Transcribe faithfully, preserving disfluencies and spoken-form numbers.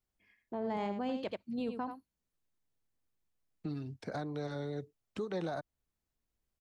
là là quay chụp nhiều không? Ừ, thì anh ờ, trước đây là